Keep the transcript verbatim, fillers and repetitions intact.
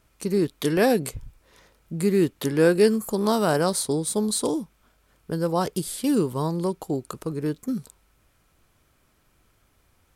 gruteløg. Gruteløgen kunne være så som så, men det var ikke uvanlig å koke på gruten.